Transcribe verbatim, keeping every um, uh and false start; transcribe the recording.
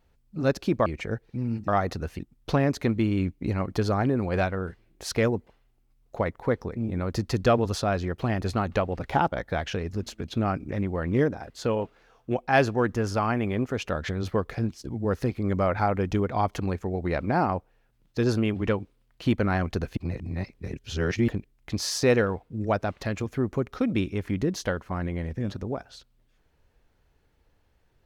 let's keep our future, mm. our eye to the future. Plans can be, you know, designed in a way that are scalable quite quickly. Mm. You know, to, to double the size of your plant is not double the capex. Actually, it's it's not anywhere near that. So as we're designing infrastructure, as we're we're thinking about how to do it optimally for what we have now, that doesn't mean we don't keep an eye out to the future. You can consider what that potential throughput could be if you did start finding anything to the west.